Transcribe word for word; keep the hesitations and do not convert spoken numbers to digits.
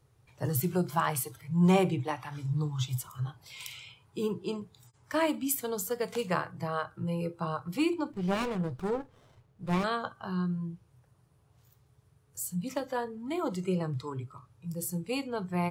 da nas je bilo dvajset, ker ne bi bila ta med množico. In, in kaj je bistveno vsega tega, da me je pa vedno peljalo na to, da um, sem videla, da ne oddelam toliko in da sem vedno več